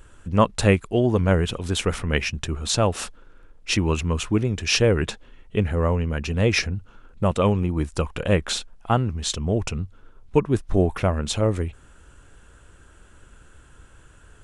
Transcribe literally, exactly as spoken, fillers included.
did not take all the merit of this reformation to herself. She was most willing to share it, in her own imagination, not only with Doctor X and Mister Morton, but with poor Clarence Hervey.